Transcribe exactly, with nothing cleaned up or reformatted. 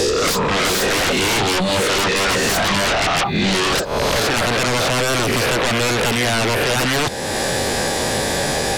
La gente no lo sabe, lo hice cuando él tenía doce años.